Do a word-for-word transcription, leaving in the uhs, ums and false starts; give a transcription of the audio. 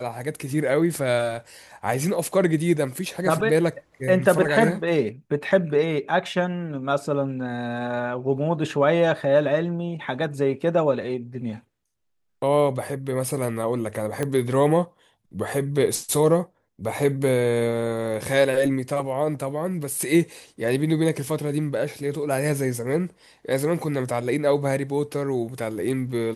على حاجات كتير قوي، فعايزين افكار جديده. مفيش حاجه في طب بالك انت نتفرج بتحب عليها؟ ايه بتحب ايه اكشن مثلا، آه، غموض شوية، خيال علمي، حاجات زي كده، ولا ايه الدنيا؟ اه بحب مثلا، اقول لك انا بحب دراما، بحب اثاره، بحب آه، خيال علمي طبعا طبعا. بس ايه يعني، بيني وبينك الفتره دي مبقاش ليا تقول عليها زي زمان. يعني زمان كنا متعلقين قوي بهاري بوتر، ومتعلقين